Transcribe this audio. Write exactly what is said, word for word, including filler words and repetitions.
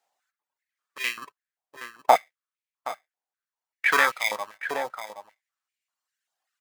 Türev kavramı, türev kavramı.